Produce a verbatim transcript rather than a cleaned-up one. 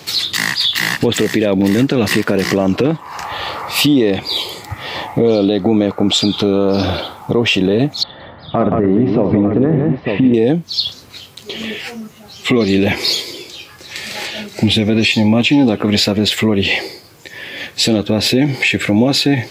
o stropire abundentă la fiecare plantă, fie legume cum sunt roșiile, ardeii sau vinetele, fie florile. Cum se vede și în imagine, dacă vreți să aveți flori sănătoase și frumoase,